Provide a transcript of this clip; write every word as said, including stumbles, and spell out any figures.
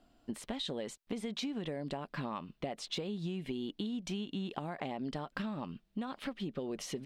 Specialist, visit Juvederm dot com. That's J U V E D E R M dot com. Not for people with severe